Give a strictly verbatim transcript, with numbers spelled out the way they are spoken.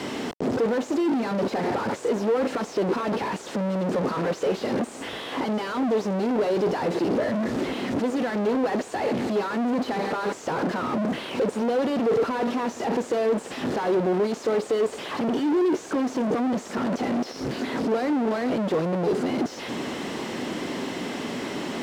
Diversity Beyond the Checkbox is your trusted podcast for meaningful conversations. And now there's a new way to dive deeper. Visit our new website, beyond the checkbox dot com. It's loaded with podcast episodes, valuable resources, and even exclusive bonus content. Learn more and join the movement.